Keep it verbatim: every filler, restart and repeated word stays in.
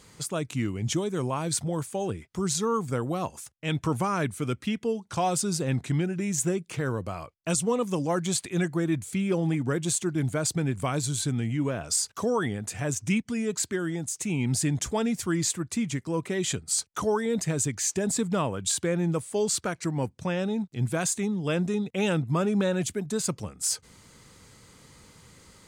just like you, enjoy their lives more fully, preserve their wealth, and provide for the people, causes, and communities they care about. As one of the largest integrated fee-only registered investment advisors in the U S, Corient has deeply experienced teams in twenty-three strategic locations. Corient has extensive knowledge spanning the full spectrum of planning, investing, lending, and money management disciplines.